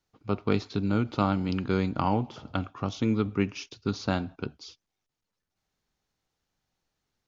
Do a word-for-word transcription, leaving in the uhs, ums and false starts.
but wasted no time in going out and crossing the bridge to the sand-pits.